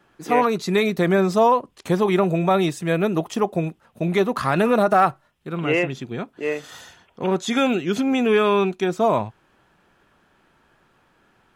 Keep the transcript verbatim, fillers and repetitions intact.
상황이 예. 진행이 되면서 계속 이런 공방이 있으면은 녹취록 공, 공개도 가능은 하다 이런 예. 말씀이시고요. 예. 어, 지금 유승민 의원께서